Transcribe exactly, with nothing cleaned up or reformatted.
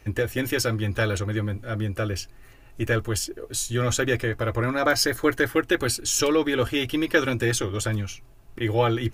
en ciencias ambientales o medioambientales y tal, pues yo no sabía que para poner una base fuerte, fuerte, pues solo biología y química durante eso, dos años. Igual, y